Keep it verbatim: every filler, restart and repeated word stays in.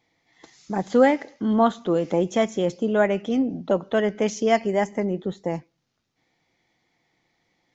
Batzuek moztu eta itsatsi estiloarekin doktore-tesiak idazten dituzte.